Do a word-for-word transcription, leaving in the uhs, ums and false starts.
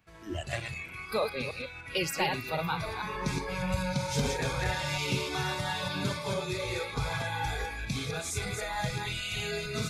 Coque está informado. Yo era imán, no podía parar, iba siempre al río.